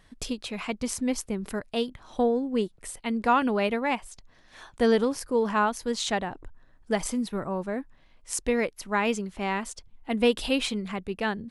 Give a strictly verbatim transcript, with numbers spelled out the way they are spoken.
The teacher had dismissed them for eight whole weeks and gone away to rest. The little schoolhouse was shut up. Lessons were over, spirits rising fast, and vacation had begun.